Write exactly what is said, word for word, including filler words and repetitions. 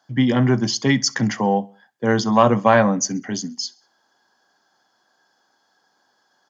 To be under the state's control, there is a lot of violence in prisons.